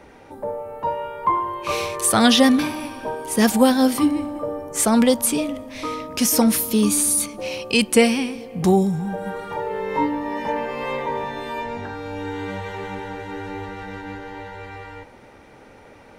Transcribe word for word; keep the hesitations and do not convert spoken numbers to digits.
sans jamais avoir vu, semble-t-il, que son fils était beau.